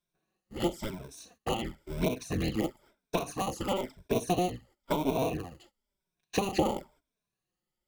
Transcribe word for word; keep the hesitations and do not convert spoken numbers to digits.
Letzteres beim nächsten Video. Das war's wieder. Bis dahin, eure Ciao, ciao.